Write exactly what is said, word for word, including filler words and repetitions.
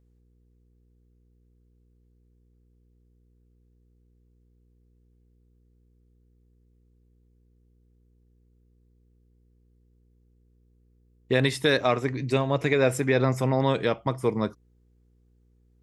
Yani işte artık canıma tak ederse bir yerden sonra onu yapmak zorunda